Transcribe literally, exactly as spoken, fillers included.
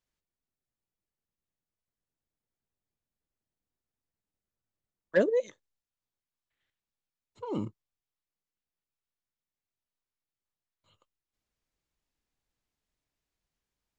Really? Hmm.